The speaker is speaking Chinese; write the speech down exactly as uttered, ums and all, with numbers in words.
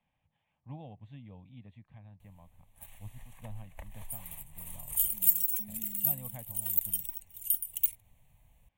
如果我不是有意的去看他的健保卡，我是不知道他已经在上瘾这个药的。嗯嗯、那你会开同样一份